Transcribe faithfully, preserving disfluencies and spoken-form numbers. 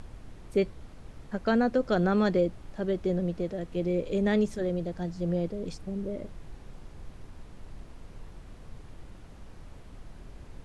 ぜ魚とか生で食べてるの見てただけで、え、何それみたいな感じで見られたりしたんで、